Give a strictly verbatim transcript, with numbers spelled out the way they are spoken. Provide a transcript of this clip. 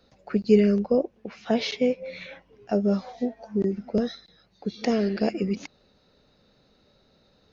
kugira ngo ufashe abahugurwa gutanga ibitekerezo